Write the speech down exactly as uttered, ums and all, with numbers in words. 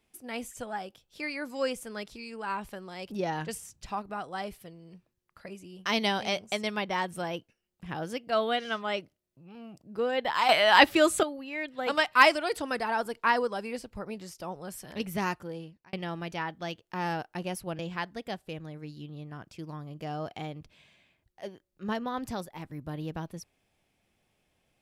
It's nice to like hear your voice and like hear you laugh and like yeah. just talk about life and crazy. I know. And, and then my dad's like, how's it going? And I'm like, mm, good. I I feel so weird. Like, I'm like I literally told my dad, I was like, I would love you to support me, just don't listen. Exactly. I know. My dad, like, uh, I guess when they had like a family reunion not too long ago, and uh, my mom tells everybody about this.